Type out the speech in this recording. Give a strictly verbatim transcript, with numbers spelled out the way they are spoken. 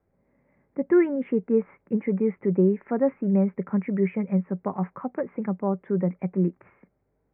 The two initiatives introduced today further cements the contribution and support of Corporate Singapore to the athletes.